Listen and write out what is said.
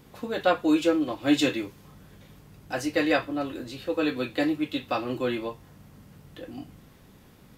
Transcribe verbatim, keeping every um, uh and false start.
খুব এটা প্ৰয়োজন নহয় যদিও আজিকালি আপোনালোক যিসকলে বৈজ্ঞানিক ভিত্তিত পালন কৰিব